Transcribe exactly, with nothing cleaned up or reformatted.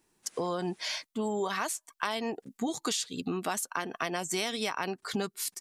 Und du hast ein Buch geschrieben, was an einer Serie anknüpft,